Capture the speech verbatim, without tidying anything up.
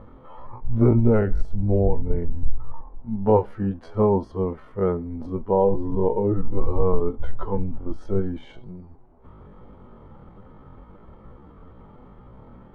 The next morning, Buffy tells her friends about the overheard conversation.